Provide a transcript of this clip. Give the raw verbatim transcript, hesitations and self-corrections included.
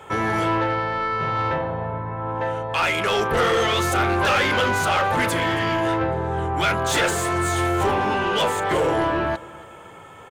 I know pearls and diamonds are pretty, when chests full of gold.